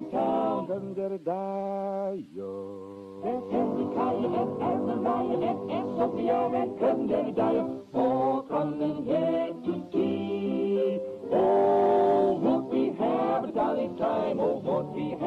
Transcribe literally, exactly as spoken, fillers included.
Kunderdajo. Det hemligkaje er en vaje, det er så fjør en kunderdajo. Og trollen her to tea. Oh, would we have a jolly time, oh, would we have